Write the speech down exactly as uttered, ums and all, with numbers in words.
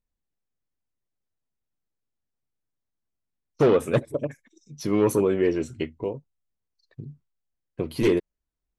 そうですね。自分もそのイメージです、結構。でも綺麗で。